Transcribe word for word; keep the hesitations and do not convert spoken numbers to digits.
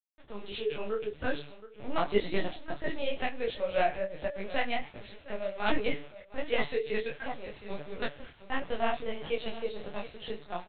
tą dzisiejszą uroczystość. No, cieszę się, że pewnie i tak wyszło, że zakończenie normalnie. Cieszę się, że koniec w ogóle. Bardzo ważne, cieszę się, że to tak wszystko